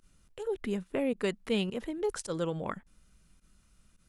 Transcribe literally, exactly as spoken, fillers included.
It would be a very good thing if I mixed a little more.